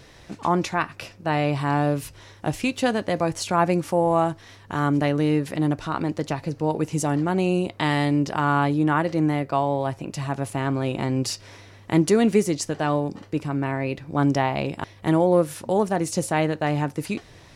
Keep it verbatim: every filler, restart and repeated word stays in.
on track. They have a future that they're both striving for. Um, they live in an apartment that Jack has bought with his own money and are united in their goal, I think, to have a family and and do envisage that they'll become married one day. And all of all of that is to say that they have the future.